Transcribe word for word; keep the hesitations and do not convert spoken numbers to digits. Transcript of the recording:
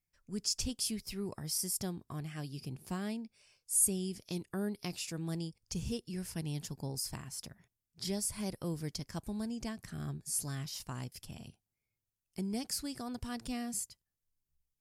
which takes you through our system on how you can find, save, and earn extra money to hit your financial goals faster. Just head over to couplemoney.com slash 5K. And next week on the podcast,